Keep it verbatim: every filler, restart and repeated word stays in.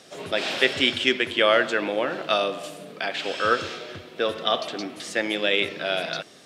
Like fifty cubic yards or more of actual earth built up to simulate uh,